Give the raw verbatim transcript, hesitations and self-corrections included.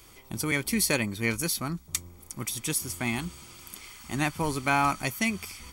And so we have two settings. We have this one, which is just the fan, and that pulls about, I think,